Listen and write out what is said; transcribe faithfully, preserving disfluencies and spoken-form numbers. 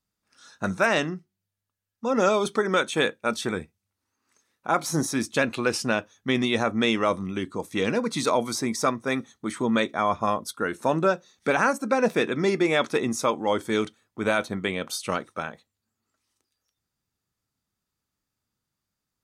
And then, well, no, that was pretty much it, actually. Absences, gentle listener, mean that you have me rather than Luke or Fiona, which is obviously something which will make our hearts grow fonder, but it has the benefit of me being able to insult Roifield without him being able to strike back.